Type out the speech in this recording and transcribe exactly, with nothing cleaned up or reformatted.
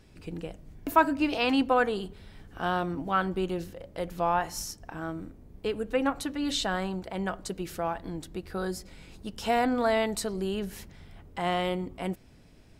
you can get. If I could give anybody um, one bit of advice, um, it would be not to be ashamed and not to be frightened, because you can learn to live and and